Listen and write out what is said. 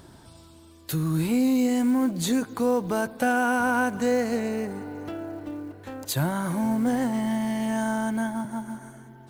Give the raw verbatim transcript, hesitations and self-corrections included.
तू ही ये मुझको बता दे, चाहूं मैं आना